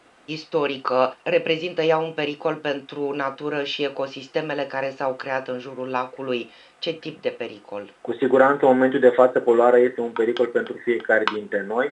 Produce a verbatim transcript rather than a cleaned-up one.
istorică. Reprezintă ea un pericol pentru natură și ecosistemele care s-au creat în jurul lacului? Ce tip de pericol? Cu siguranță, în momentul de față, poluarea este un pericol pentru fiecare dintre noi.